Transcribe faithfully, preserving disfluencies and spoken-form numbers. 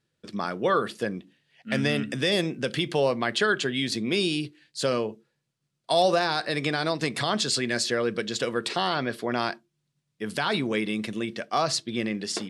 with my worth. And, mm-hmm. and then, then the people of my church are using me. So all that, and again, I don't think consciously necessarily, but just over time, if we're not evaluating, can lead to us beginning to see